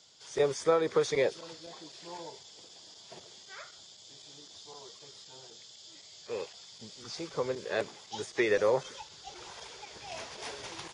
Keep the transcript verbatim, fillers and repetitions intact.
See, I'm slowly pushing it. It's not exactly small. If you look small, it takes time. Did she comment at the speed at all?